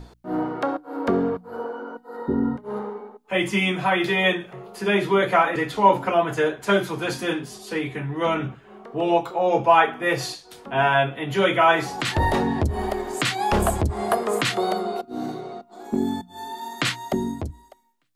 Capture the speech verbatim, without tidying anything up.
Hey team, how you doing? Today's workout is a twelve kilometer total distance, so you can run, walk or bike this. Um, enjoy guys.